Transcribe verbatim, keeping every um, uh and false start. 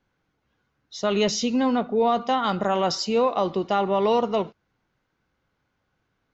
Se li assigna una quota amb relació al total valor del contracte.